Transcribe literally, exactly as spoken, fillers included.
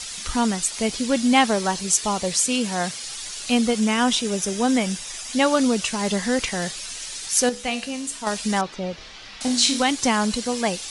promised that he would never let his father see her, and that now she was a woman, no one would try to hurt her. So Thakin's heart melted, and she went down to the lake